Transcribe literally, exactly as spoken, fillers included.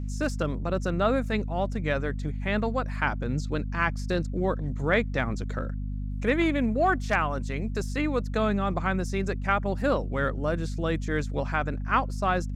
system, but it's another thing altogether to handle what happens when accidents or breakdowns occur. It can be even more challenging to see what's going on behind the scenes at Capitol Hill, where legislatures will have an outsized